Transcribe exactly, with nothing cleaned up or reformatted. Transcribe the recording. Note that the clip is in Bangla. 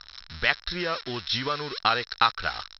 ব্যাকটেরিয়া ও জীবাণুর আরেক আখড়া।